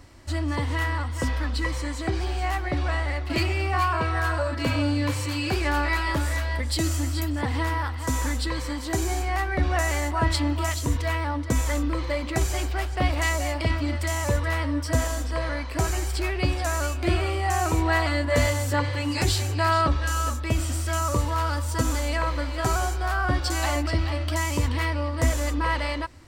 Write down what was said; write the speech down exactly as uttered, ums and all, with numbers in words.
In the house, producers in the everywhere. P R O D U C E R S. Producers in the house, producers in the everywhere. Watching, getting down, they move, they drink, they flick, they hair. If you dare enter the recording studio, be aware there's something you should know. The beats are so awesome, they overload logic. And if you can't handle it, it might end up